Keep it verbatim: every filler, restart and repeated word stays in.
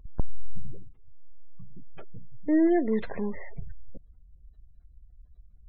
У меня будет кровь.